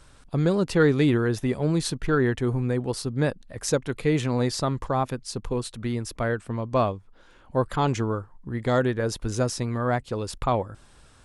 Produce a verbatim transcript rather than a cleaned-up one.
A military leader is the only superior to whom they will submit, except occasionally some prophet supposed to be inspired from above, or conjurer regarded as possessing miraculous power.